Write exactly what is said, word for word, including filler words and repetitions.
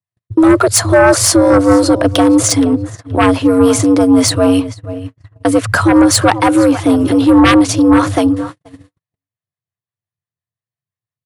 Margaret's whole soul rose up against him while he reasoned in this way, as if commerce were everything and humanity nothing.